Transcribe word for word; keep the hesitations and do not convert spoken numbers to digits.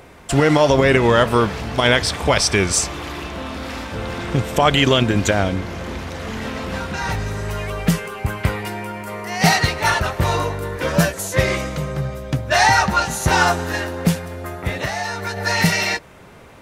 Swim all the way to wherever my next quest is. Foggy London town.